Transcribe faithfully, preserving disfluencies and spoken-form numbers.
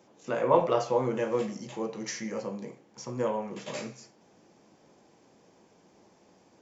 it's like one plus one will never be equal to three or something something along those lines